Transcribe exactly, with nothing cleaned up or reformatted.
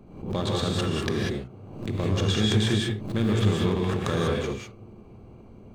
Πάσα σαν σωτηρία. Η παρούσα σύνθεση μέλος του Θεοδόρου Καΐραζος.